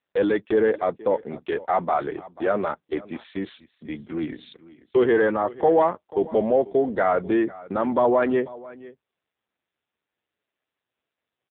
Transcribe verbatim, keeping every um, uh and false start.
elekere atọ nke abalị ya na eighty-six degrees. Ohere na-akọwa okpomọkụ ga-adị na mbawanye